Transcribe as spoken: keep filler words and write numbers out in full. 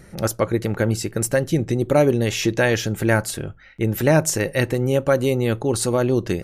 с покрытием комиссии. Константин, ты неправильно считаешь инфляцию. Инфляция – это не падение курса валюты,